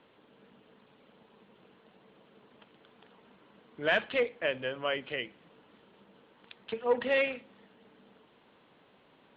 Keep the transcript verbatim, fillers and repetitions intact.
Left kick and then right kick. Kick okay.